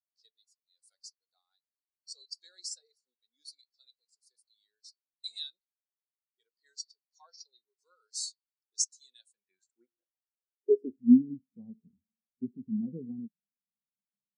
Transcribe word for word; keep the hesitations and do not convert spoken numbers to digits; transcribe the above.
kidney from the effects of the dye. So it's very safe. We've been using it clinically for fifty years, and it appears to partially reverse this T N F-induced weakness. This is really striking. This is another one of